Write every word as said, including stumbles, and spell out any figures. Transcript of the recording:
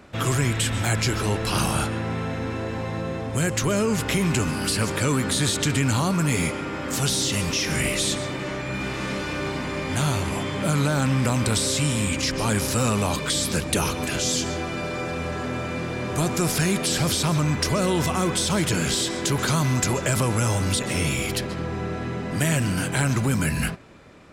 Great magical power. Where twelve kingdoms have coexisted in harmony for centuries. Now, a land under siege by Verlox the Darkness. But the Fates have summoned twelve outsiders to come to Everrealm's aid. Men and women